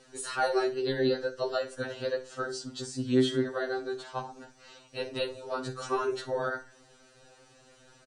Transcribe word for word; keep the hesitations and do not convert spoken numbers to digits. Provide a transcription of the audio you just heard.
Just highlight the area that the light's going to hit at first, which is usually right on the top, and then you want to contour